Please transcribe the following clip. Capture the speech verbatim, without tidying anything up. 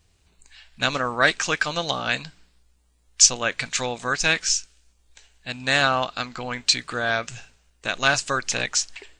Now I'm going to right click on the line, select Control Vertex, and now I'm going to grab that last vertex